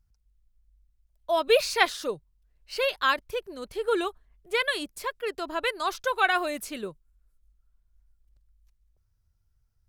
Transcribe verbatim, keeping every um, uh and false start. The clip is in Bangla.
অবিশ্বাস্য! সেই আর্থিক নথিগুলো যেন ইচ্ছাকৃতভাবে নষ্ট করা হয়েছিল!